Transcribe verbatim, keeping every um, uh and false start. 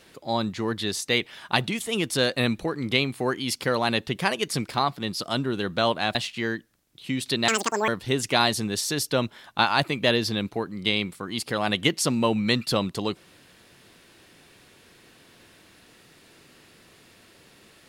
on Georgia State. I do think it's a, an important game for East Carolina to kind of get some confidence under their belt. After last year, Houston, now a couple more of his guys in the system. I, I think that is an important game for East Carolina. Get some momentum to look